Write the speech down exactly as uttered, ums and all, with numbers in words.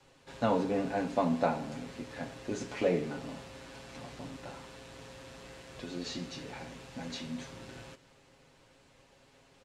那我这边按放大呢，你可以看，这是 play 嘛，哦，放大，就是细节还蛮清楚的。